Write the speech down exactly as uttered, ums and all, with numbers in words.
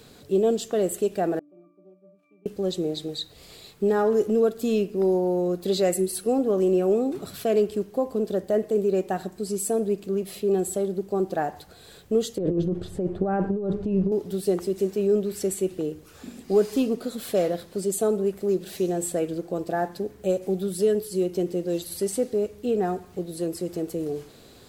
E não nos parece que a Câmara tenha pelas mesmas. No artigo trigésimo segundo, a linha um, referem que o co-contratante tem direito à reposição do equilíbrio financeiro do contrato, nos termos do preceituado no artigo duzentos e oitenta e um do C C P. O artigo que refere à reposição do equilíbrio financeiro do contrato é o duzentos e oitenta e dois do C C P e não o duzentos e oitenta e um.